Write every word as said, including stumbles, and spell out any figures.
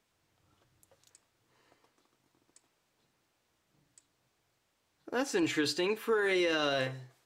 That's interesting for a uh,